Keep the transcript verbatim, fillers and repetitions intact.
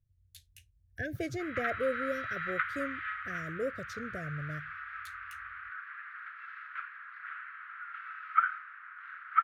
An fi jin daɗin ruwan abokin a lokacin damina.